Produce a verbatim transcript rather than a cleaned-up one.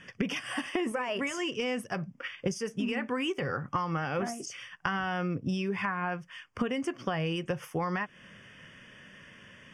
because right. it really is a, it's just, you mm-hmm. get a breather almost. Right. Um, you have put into play the format